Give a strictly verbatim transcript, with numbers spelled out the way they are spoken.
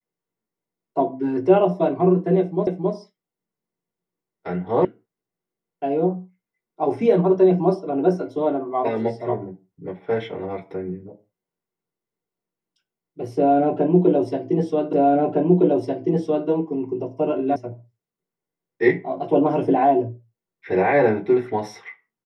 طب تعرف انهار تانية في مصر في مصر؟ انهار. ايوه. او في انهار تانية في مصر؟ انا بسأل سؤال، انا ما لا، بعرفش مصر الصراحة. ما ما فيهاش انهار تانية، لا. بس انا كان ممكن لو سألتني السؤال ده انا كان ممكن لو سألتني السؤال ده ممكن كنت اختار لا مثلا. ايه؟ اطول نهر في العالم. في العالم بتقول في مصر؟